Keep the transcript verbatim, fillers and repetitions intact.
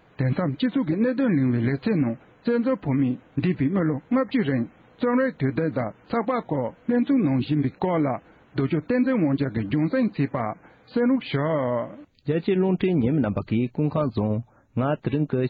Densam Chisuki Nedon Leteno, Senzo Pumi, Dipi Melo, Mapjuren, Zonre Tudeda, Sabako, Lenzu Non Shimbicola, Dojo Tenzen Wonjak Johnson Tipa, Senuk Shaw. Jachi Lontin Yem Nabaki, Kunkazon, Nga Trinka